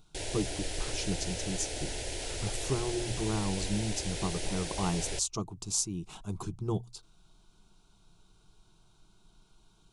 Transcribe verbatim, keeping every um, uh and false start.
spoke with passionate intensity, her frowning brows meeting above a pair of eyes that struggled to see and could not.